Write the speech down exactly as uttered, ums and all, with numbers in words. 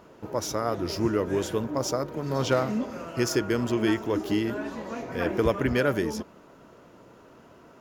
No passado, julho, agosto do ano passado, quando nós já recebemos o veículo aqui é, pela primeira vez.